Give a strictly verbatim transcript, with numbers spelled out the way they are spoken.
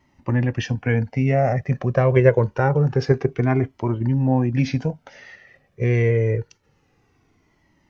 ponerle prisión preventiva a este imputado que ya contaba con antecedentes penales por el mismo ilícito, eh,